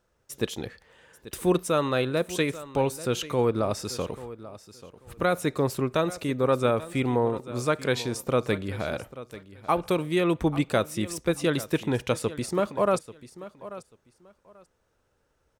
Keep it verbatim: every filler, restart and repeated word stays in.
Twórca najlepszej w Polsce szkoły dla asesorów. W pracy konsultanckiej doradza firmom w zakresie strategii H R. Autor wielu publikacji w specjalistycznych czasopismach oraz